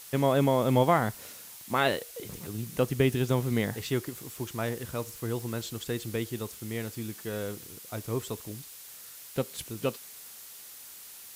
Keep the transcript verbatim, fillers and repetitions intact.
helemaal, helemaal, helemaal waar. Maar ik denk ook niet dat hij beter is dan Vermeer. Ik zie ook, volgens mij geldt het voor heel veel mensen nog steeds een beetje dat Vermeer natuurlijk uh, uit de hoofdstad komt. Dat, dat